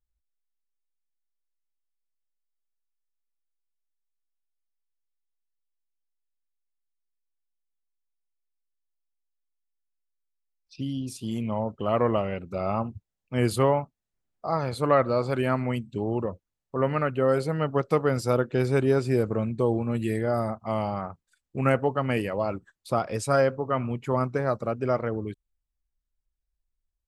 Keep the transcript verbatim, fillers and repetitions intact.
Sí, sí, no, claro, la verdad, eso, ah, eso la verdad sería muy duro. Por lo menos yo a veces me he puesto a pensar qué sería si de pronto uno llega a una época medieval, o sea, esa época mucho antes atrás de la revolución